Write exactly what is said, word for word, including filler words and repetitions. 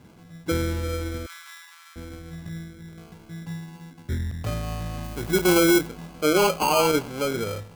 If you believe, a lot of hours later,